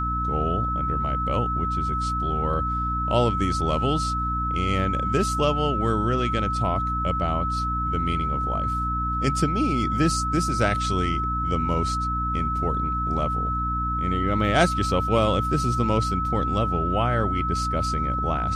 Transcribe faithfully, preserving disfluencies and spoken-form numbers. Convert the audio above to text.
goal under my belt, which is explore all of these levels. And this level, we're really going to talk about the meaning of life. And to me, this this is actually the most important level. And you may ask yourself, well, if this is the most important level, why are we discussing it last?